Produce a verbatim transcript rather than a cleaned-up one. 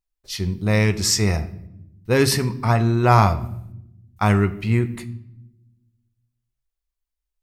to Laodicea, those whom I love, I rebuke